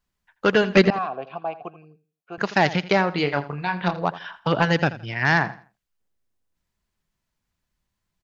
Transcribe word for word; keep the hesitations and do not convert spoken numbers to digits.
ก็เดินไปด่าเลยทำไมคุณซื้อกาแฟแค่แก้วเดียวคุณนั่งทั้งวันเอออะไรแบบเนี้ย